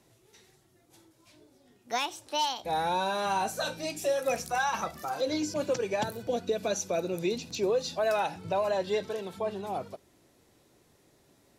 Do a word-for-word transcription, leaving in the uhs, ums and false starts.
Gostei. Ah, sabia que você ia gostar, rapaz. Feliz, muito obrigado por ter participado no vídeo de hoje. Olha lá, dá uma olhadinha. Peraí, não foge não, rapaz.